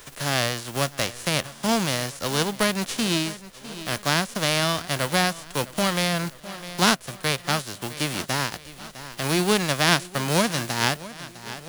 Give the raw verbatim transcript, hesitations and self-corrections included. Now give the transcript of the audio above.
because what they say at home is a little bread and cheese, and a glass of ale, and a rest to a poor man. Lots of great houses will give you that, and we wouldn't have asked for more than that.